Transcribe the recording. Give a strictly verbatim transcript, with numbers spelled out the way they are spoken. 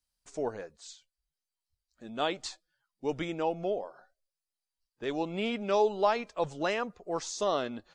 foreheads. And night will be no more. They will need no light of lamp or sun,